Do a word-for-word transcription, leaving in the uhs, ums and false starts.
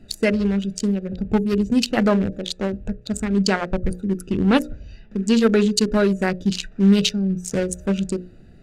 w serii możecie, nie wiem, to powielić nieświadomie też, to tak czasami działa po prostu ludzki umysł. Gdzieś obejrzycie to i za jakiś miesiąc stworzycie